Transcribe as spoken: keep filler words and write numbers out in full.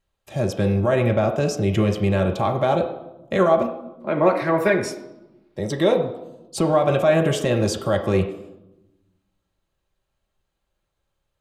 has been writing about this, and he joins me now to talk about it. Hey, Robin. Hi, Mark. How are things? Things are good. So, Robin, if I understand this correctly,